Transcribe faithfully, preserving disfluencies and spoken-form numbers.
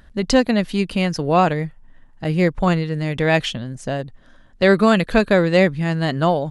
They took in a few cans of water. I here pointed in their direction and said, "They were going to cook over there behind that knoll."